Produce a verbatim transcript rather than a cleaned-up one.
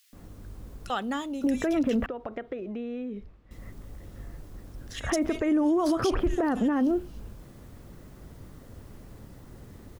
ก่อนหน้านี้ก็ยังเห็นตัวปกติดีใครจะไปรู้ว่าเขาคิดแบบนั้น